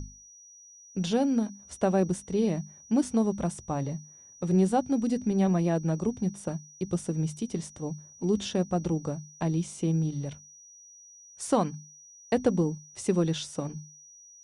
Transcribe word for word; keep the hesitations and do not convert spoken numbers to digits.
«Дженна, вставай быстрее, мы снова проспали. Внезапно будет меня моя одногруппница и по совместительству лучшая подруга Алисия Миллер». Сон. Это был всего лишь сон.